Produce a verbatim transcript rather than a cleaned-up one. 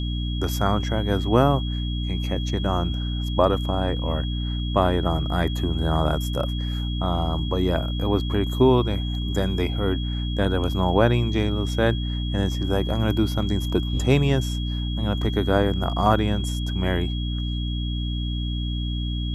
the soundtrack as well. You can catch it on Spotify or buy it on iTunes and all that stuff. Um, but yeah, it was pretty cool. They, then they heard that there was no wedding, J-Lo said, and then she's like, I'm gonna do something spontaneous. I'm gonna pick a guy in the audience to marry.